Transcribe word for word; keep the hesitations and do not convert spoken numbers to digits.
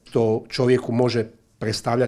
što čovjeku može predstavljati